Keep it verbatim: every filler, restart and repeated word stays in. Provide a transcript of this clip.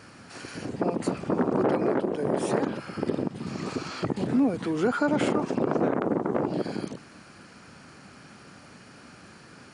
Вот, куда мы туда и все. Вот, ну, это уже хорошо.